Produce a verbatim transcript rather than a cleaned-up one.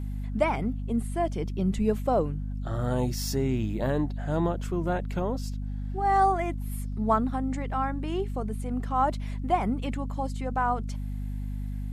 Then insert it into your phone. I see. And how much will that cost? Well, it's one hundred R M B for the SIM card. Then it will cost you about